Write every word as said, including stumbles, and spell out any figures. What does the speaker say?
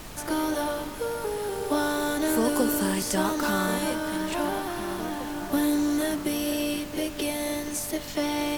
vocal five dot com. When the beat begins to fade.